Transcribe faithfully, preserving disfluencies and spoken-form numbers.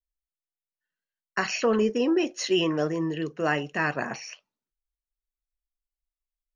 Allwn i ddim ei trin fel unrhyw blaid arall.